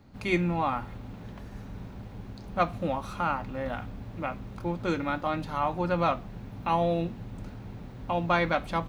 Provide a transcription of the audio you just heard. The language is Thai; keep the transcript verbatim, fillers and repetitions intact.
กินว่ะแบบหัวขาดเลยอ่ะแบบกูตื่นมาตอนเช้ากูจะแบบเอาเอาใบแบบชา